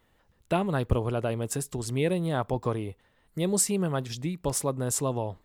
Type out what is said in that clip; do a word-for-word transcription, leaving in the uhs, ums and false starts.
Tam najprv hľadajme cestu zmierenia a pokory. Nemusíme mať vždy posledné slovo.